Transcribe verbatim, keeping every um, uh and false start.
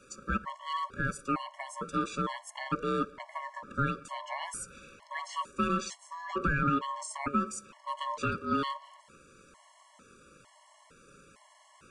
After the presentation, it's going to be a critical point to address. Once you've finished evaluating the service, you can gently